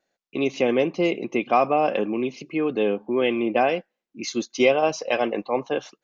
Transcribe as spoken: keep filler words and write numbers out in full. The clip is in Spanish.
Inicialmente integraba el municipio de Huenotay y sus tierras eran entonces